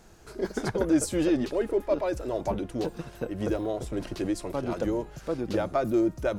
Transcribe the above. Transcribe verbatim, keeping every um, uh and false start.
sur des sujets, il dit oh il faut pas parler de ça. Non, on parle de tout. Hein. Évidemment, sur Nutri T V, sur Nutri Radio, il n'y a pas de tabou.